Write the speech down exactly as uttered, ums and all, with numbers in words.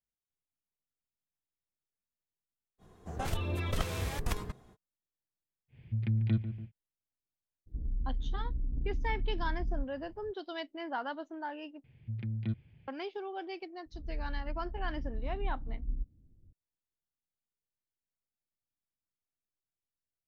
अच्छा, किस टाइप के गाने सुन रहे थे तुम जो तुम्हें इतने ज्यादा पसंद आ गए कि पढ़ना ही शुरू कर दिया? कितने अच्छे अच्छे गाने आ रहे, कौन से गाने सुन लिए अभी आपने?